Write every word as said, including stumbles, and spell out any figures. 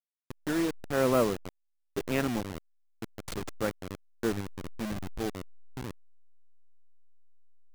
curious parallelism to animalism so striking and disturbing to the human beholder.